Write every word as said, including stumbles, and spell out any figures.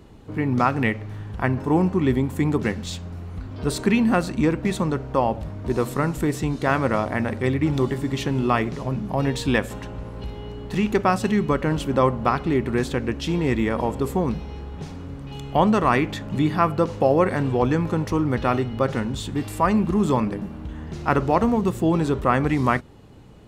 fingerprint magnet and prone to leaving fingerprints. The screen has earpiece on the top with a front-facing camera and a L E D notification light on, on its left. Three capacitive buttons without backlight rest at the chin area of the phone. On the right, we have the power and volume control metallic buttons with fine grooves on them. At the bottom of the phone is a primary mic